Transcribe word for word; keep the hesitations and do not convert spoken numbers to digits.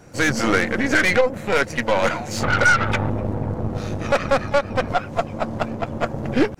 Italy, and he's only gone thirty miles.